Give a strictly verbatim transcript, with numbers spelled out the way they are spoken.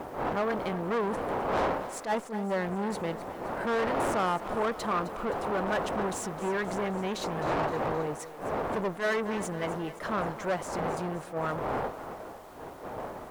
Helen and Ruth, stifling their amusement, heard and saw poor Tom put through a much more severe examination than the other boys, for the very reason that he had come dressed in his uniform.